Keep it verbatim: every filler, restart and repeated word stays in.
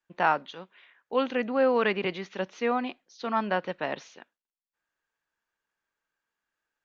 Vantaggio: oltre due ore di registrazioni sono andate perse.